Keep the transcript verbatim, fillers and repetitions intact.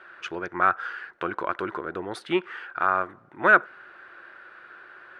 Človek má toľko a toľko vedomostí a moja